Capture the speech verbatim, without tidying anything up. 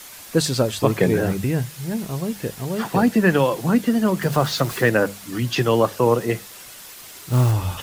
This is actually Fucking a great yeah. idea. Yeah, I like it. I like why it. Why do they not? Why do they not give us some kind of regional authority? Oh,